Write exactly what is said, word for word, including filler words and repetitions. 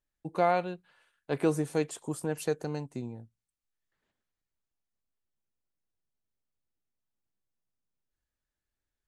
colocar aqueles efeitos que o Snapchat também tinha.